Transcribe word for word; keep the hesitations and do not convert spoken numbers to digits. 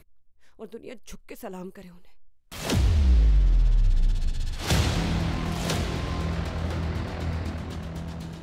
और दुनिया झुक के सलाम करे उन्हें।